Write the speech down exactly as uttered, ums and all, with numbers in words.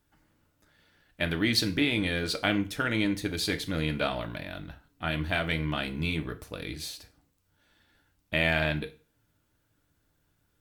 And the reason being is I'm turning into the six million dollar man. I'm having my knee replaced. And